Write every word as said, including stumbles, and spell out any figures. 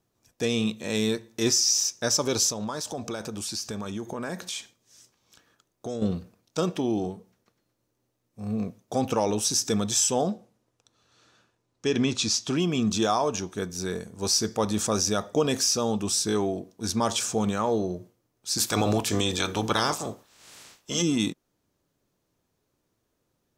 tem é, esse, essa versão mais completa do sistema Uconnect, com tanto um, controla o sistema de som, permite streaming de áudio, quer dizer, você pode fazer a conexão do seu smartphone ao sistema multimídia do Bravo e